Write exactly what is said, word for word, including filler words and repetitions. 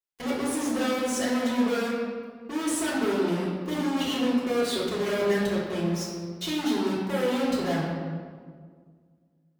Missus Brown's energy were reassembling you, bringing you even closer to the elemental things, changing you fully into them.